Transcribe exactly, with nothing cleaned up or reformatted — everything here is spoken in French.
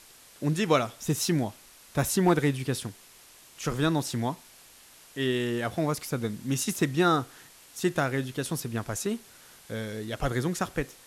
On te dit voilà, c'est six mois. T'as six mois de rééducation. Tu reviens dans six mois. Et après, on voit ce que ça donne. Mais si c'est bien, si ta rééducation s'est bien passée, il euh, n'y a pas de raison que ça répète.